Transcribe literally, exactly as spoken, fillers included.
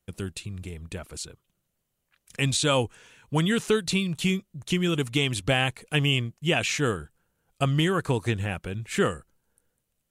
a thirteen-game deficit. And so when you're thirteen cu- cumulative games back, I mean, yeah, sure, a miracle can happen, sure.